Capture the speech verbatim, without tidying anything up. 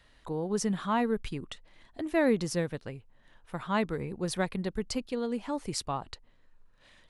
School was in high repute, and very deservedly, for Highbury was reckoned a particularly healthy spot.